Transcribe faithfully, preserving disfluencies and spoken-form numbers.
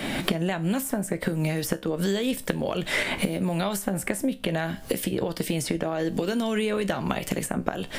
kan lämna svenska kungahuset då via giftermål. Eh, många av svenska smyckena återfinns ju idag i både Norge och i Danmark till exempel.